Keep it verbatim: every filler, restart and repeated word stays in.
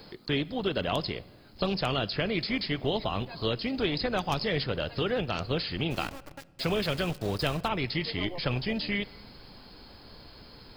对部队的了解，增强了全力支持国防和军队现代化建设的责任感和使命感。省委省政府将大力支持省军区